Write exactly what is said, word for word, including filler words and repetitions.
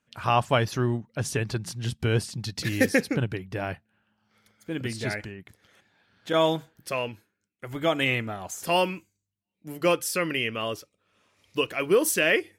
halfway through a sentence and just burst into tears. It's been a big day. It's been a big it's day. It's just big. Joel. Tom. Have we got any emails? Tom, we've got so many emails. Look, I will say,